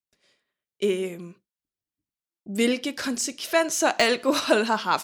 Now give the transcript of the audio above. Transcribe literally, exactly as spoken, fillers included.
øh, hvilke konsekvenser alkohol har haft